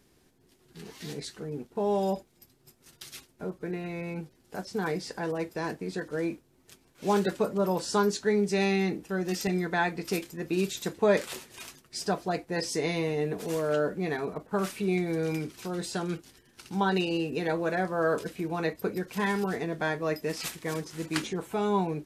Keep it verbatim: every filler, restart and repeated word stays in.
Nice green pull opening. That's nice. I like that. These are great. One to put little sunscreens in, throw this in your bag to take to the beach, to put stuff like this in, or, you know, a perfume, throw some money, you know, whatever. If you want to put your camera in a bag like this, if you're going to the beach, your phone,